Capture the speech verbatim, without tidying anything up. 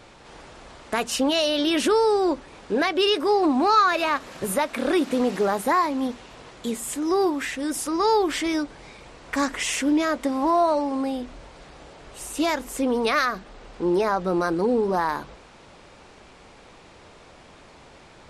Точнее, лежу на берегу моря с закрытыми глазами и слушаю, слушаю, как шумят волны. Сердце меня не обмануло.